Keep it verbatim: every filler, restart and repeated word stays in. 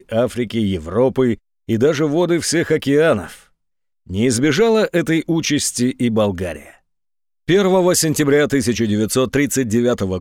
Африки, Европы и даже воды всех океанов. Не избежала этой участи и Болгария. первого сентября тысяча девятьсот тридцать девятого